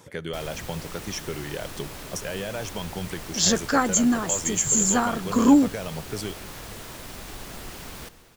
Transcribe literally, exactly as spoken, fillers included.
kedő álláspontokat is körüljártuk. Az eljárásban konfliktus helyzetet teremtett az is, hogy az Orbán kormány tagállamok közül